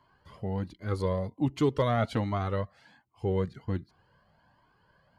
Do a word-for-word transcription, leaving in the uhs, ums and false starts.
hogy ez az utcsó tanácsom mára, hogy, hogy